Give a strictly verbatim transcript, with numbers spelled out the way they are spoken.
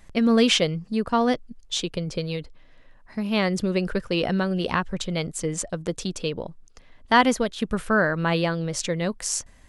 Immolation, you call it? She continued, her hands moving quickly among the appurtenances of the tea table. That is what you prefer, my young Mister Noakes?